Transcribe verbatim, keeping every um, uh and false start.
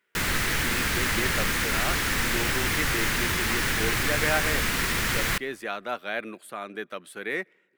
یہ تبصرہ لوگوں کے دیکھنے کے لیے چھوڑ دیا گیا ہے، جبکہ زیادہ غیر نقصان دہ تبصرے